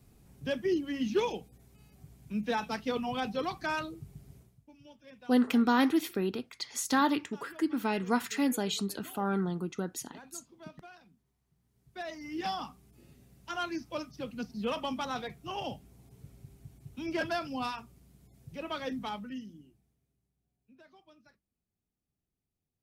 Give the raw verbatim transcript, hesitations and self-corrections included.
Depuis huit jours, nous avons attaqué nos radios locales. When combined with Freedict, Stardict will quickly provide rough translations of foreign language websites. Analyse politique qui nous là bon parler avec nous. M'gè même moi, gè pas gagner pas oublier.